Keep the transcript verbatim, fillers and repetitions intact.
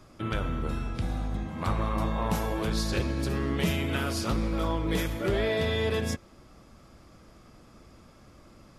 Remember, Mama always said to me, now son, don't be afraid. It's